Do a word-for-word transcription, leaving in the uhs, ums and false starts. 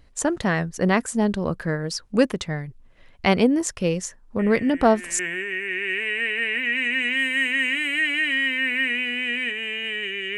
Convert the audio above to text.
Sometimes an accidental occurs with the turn, and in this case, when written above the